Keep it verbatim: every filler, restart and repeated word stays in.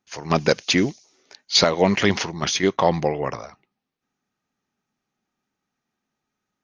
format d'arxiu, segons la informació que hom vol guardar.